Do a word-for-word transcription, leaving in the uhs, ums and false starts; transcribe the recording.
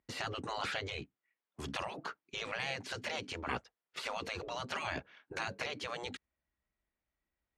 сядут на лошадей. Вдруг является третий брат. Всего-то их было трое, да третьего никто